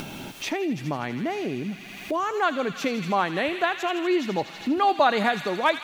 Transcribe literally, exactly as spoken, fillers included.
Change my name? Well, I'm not going to change my name. That's unreasonable. Nobody has the right